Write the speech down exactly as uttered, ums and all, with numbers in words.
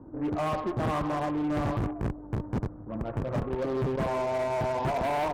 بآخر أعمالنا ونشهد أن لا